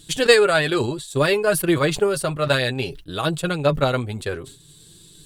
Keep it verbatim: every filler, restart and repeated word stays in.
కృష్ణదేవరాయలు స్వయంగా శ్రీ వైష్ణవ సంప్రదాయాన్ని లాంఛనంగా ప్రారంభించారు.